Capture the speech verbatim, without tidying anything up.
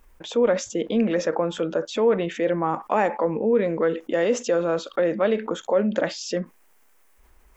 Suuresti Inglise konsultatsioonifirma A E C O M uuringul ja Eesti osas olid valikus kolm trassi.